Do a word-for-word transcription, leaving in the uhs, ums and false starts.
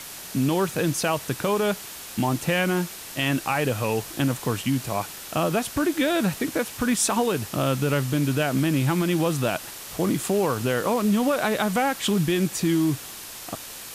North and South Dakota, Montana, and Idaho, and of course Utah. Uh, that's pretty good. I think that's pretty solid uh, that I've been to that many. How many was that? twenty-four there. Oh, and you know what? I, I've actually been to